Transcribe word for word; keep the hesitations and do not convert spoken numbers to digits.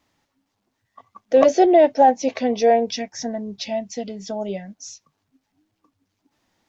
The wizard knew plenty of conjuring tricks and enchanted his audience.